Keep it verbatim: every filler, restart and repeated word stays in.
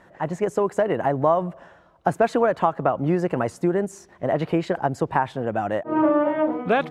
I just get so excited. I love, especially when I talk about music and my students and education, I'm so passionate about it. That